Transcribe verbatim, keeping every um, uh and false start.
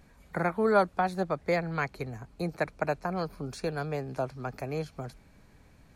Regula el pas de paper en màquina, interpretant el funcionament dels mecanismes